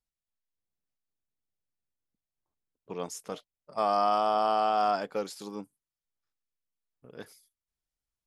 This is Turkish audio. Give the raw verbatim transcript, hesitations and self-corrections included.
Bran Stark. Aa, karıştırdın.